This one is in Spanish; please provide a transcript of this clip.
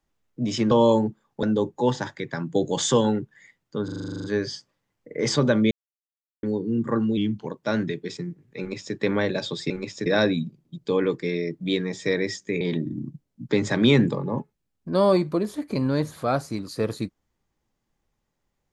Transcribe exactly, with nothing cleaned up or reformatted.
diciendo cuando cosas que tampoco son. Entonces, eso también es un rol muy importante pues, en, en este tema de la sociedad, en esta edad y, y todo lo que viene a ser este, el pensamiento, ¿no? No, y por eso es que no es fácil ser